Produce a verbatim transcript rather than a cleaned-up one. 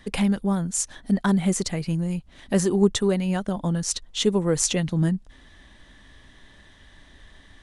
It came at once and unhesitatingly, as it would to any other honest, chivalrous gentleman.